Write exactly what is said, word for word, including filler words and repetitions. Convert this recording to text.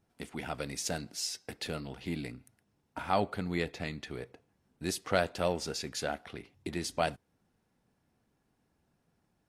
if we have any sense, eternal healing. How can we attain to it? This prayer tells us exactly. It is by